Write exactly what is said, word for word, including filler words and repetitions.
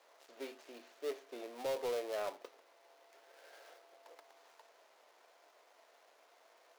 V T fifty modelling amp.